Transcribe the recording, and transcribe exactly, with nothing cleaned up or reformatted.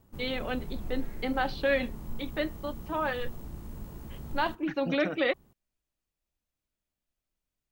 Und ich find's immer schön. Ich find's so toll. Macht mich so glücklich.